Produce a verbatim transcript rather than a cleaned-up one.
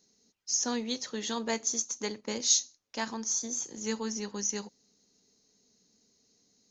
cent huit rue Jean-Baptiste Delpech, quarante-six, zéro zéro zéro.